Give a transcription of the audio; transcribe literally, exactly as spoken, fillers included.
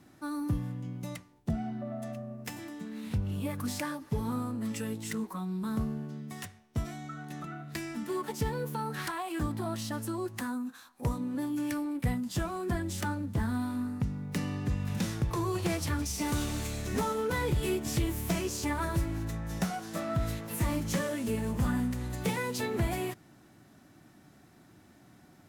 夜空下我们追逐光芒，不怕前方还有多少阻挡，我们勇敢就能闯荡。午夜长响，我们一起飞翔，在这夜晚变成美。